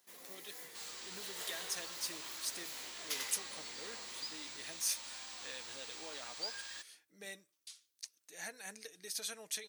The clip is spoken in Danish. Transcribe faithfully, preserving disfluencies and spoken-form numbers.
på det. Men nu vil vi gerne tage det til STEM to punkt nul, så det er egentlig hans, hvad hedder det, ord, jeg har brugt. Men han, han lister så nogle ting